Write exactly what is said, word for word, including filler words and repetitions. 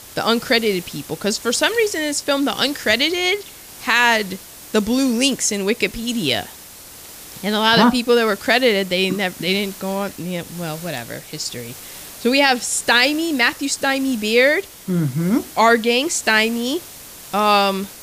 the uncredited people. Because for some reason in this film, the uncredited had the blue links in Wikipedia. And a lot huh? of people that were credited, they never, they didn't go on, you know, well, whatever, history. So we have Stymie, Matthew Stymie Beard, mm-hmm. Our Gang Stymie, um,